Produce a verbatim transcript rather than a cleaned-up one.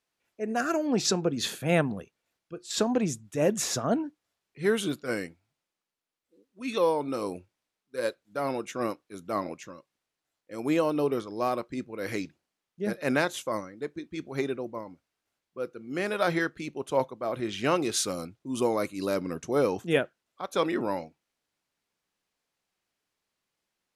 And not only somebody's family, but somebody's dead son? Here's the thing. We all know that Donald Trump is Donald Trump. And we all know there's a lot of people that hate him. Yeah. And, and that's fine. They, people hated Obama. But the minute I hear people talk about his youngest son, who's on like eleven or twelve, yeah, I tell them you're wrong.